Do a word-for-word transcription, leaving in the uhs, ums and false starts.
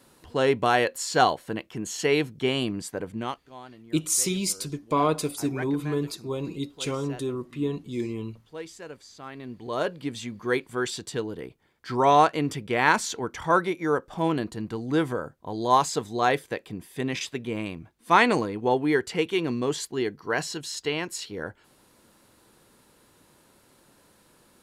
play by itself, and it can save games that have not gone in your It ceased to be part of the movement when it joined the European Union. A playset of Sign in Blood gives you great versatility. Draw into gas or target your opponent and deliver a loss of life that can finish the game. Finally, while we are taking a mostly aggressive stance here,